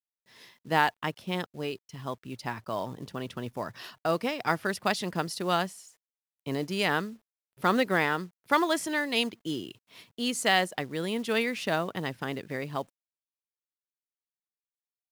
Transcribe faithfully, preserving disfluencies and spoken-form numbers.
that I can't wait to help you tackle in twenty twenty-four. Okay, our first question comes to us in a D M from the gram from a listener named E. E says, I really enjoy your show and I find it very helpful.